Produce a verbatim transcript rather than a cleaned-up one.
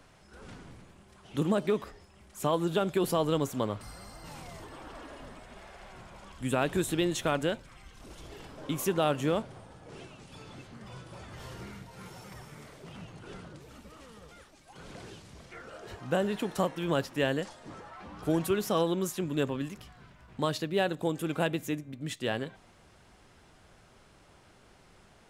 Durmak yok. Saldıracağım ki o saldıramasın bana. Güzel, köstü beni çıkardı. İksir de harcıyor. Bence çok tatlı bir maçtı yani. Kontrolü sağladığımız için bunu yapabildik. Maçta bir yerde kontrolü kaybetseydik bitmişti yani.